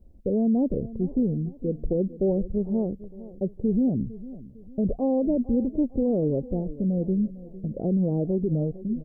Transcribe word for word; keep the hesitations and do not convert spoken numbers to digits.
There are another to whom she had poured forth her heart as to him, and all that beautiful flow of fascinating and unrivaled emotion